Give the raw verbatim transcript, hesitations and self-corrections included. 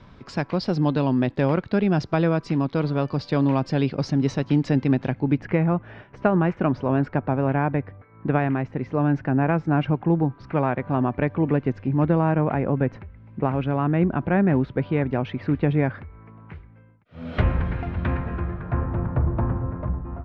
Texaco sa s modelom Meteor, ktorý má spaľovací motor s veľkosťou nula celá osem centimetra kubického, stal majstrom Slovenska Pavel Rábek. Dvaja majstri Slovenska naraz z nášho klubu. Skvelá reklama pre klub leteckých modelárov aj obec. Blahoželáme im a prajeme úspechy aj v ďalších súťažiach.